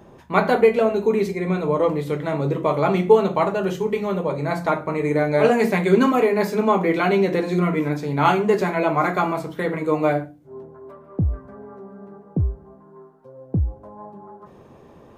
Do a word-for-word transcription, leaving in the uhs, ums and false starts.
மற்ற அப்டேட்ல வந்து கூடிய சீக்கிரமே அந்த வரும் அப்படின்னு சொல்லிட்டு நம்ம எதிர்பார்க்கலாம். இப்போ அந்த படத்தோட ஷூட்டிங்கும் வந்து பாத்தீங்கன்னா ஸ்டார்ட் பண்ணிருக்காங்க. தேங்க்யூ. இந்த மாதிரி என்ன சினிமா அப்டேட்லாம் நீங்க தெரிஞ்சுக்கணும் அப்படின்னு நினைச்சீங்கன்னா இந்த சேனலை மறக்காம சப்ஸ்கிரைப் பண்ணிக்கோங்க.